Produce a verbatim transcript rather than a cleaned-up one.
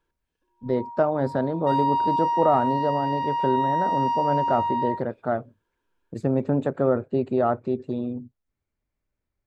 देखता हूँ, ऐसा नहीं। बॉलीवुड की जो पुरानी जमाने की फिल्में हैं ना, उनको मैंने काफी देख रखा है। जैसे मिथुन चक्रवर्ती की आती थी,